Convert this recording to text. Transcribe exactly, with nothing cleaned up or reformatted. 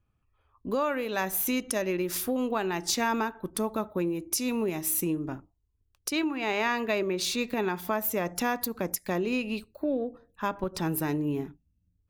Goli la sita lilifungwa na Chama kutoka kwenye timu ya Simba. Timu ya Yanga imeshika nafasi ya tatu katika ligi kuu hapo Tanzania.